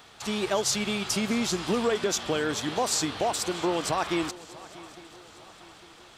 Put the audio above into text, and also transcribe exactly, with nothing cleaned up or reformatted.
L C D T Vs and Blu-ray disc players, you must see Boston Bruins hockey.